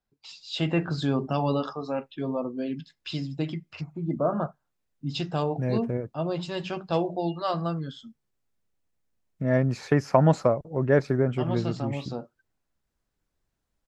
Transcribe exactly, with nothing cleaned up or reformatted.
Şeyde kızıyor, tavada kızartıyorlar böyle bir tık pizzadaki pizza gibi ama içi Evet, tavuklu evet. ama içine çok tavuk olduğunu anlamıyorsun. Yani şey, samosa o gerçekten çok Samosa lezzetli bir şey. samosa.